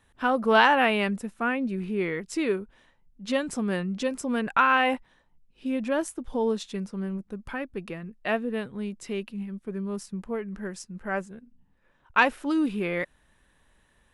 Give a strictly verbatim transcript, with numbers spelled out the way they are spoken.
How glad I am to find you here, too. Gentlemen, gentlemen, I... He addressed the Polish gentleman with the pipe again, evidently taking him for the most important person present. I flew here...